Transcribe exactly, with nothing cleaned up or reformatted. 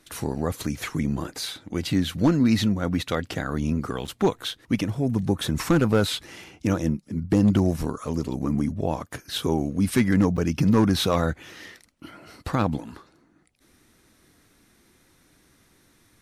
for roughly three months, which is one reason why we start carrying girls' books. We can hold the books in front of us, you know, and, and bend over a little when we walk, so we figure nobody can notice our problem.